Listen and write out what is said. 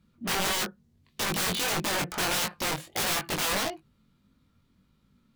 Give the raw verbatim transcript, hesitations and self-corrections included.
more engaging and better proactive and active ally?